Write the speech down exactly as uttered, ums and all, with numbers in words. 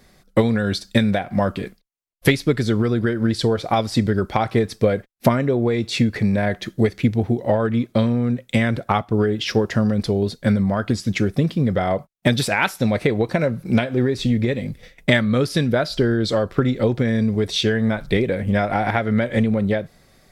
owners in that market. Facebook is a really great resource, obviously BiggerPockets, but find a way to connect with people who already own and operate short-term rentals in the markets that you're thinking about, and just ask them like, hey, what kind of nightly rates are you getting? And most investors are pretty open with sharing that data. You know, I haven't met anyone yet